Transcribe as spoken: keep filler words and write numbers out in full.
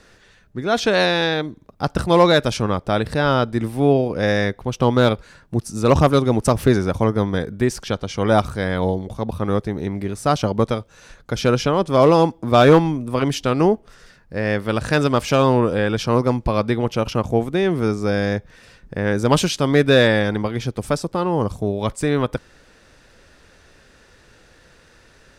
בגלל שהטכנולוגיה הייתה שונה, תהליכי הדלבור, כמו שאתה אומר, זה לא חייב להיות גם מוצר פיזי, זה יכול להיות גם דיסק שאתה שולח או מוכר בחנויות עם, עם גרסה, שהרבה יותר קשה לשנות, והיום, והיום דברים השתנו, ולכן זה מאפשר לנו לשנות גם פרדיגמות של איך שאנחנו עובדים, וזה זה משהו שתמיד אני מרגיש שתופס אותנו, אנחנו רצים עם הטכנולוגיה,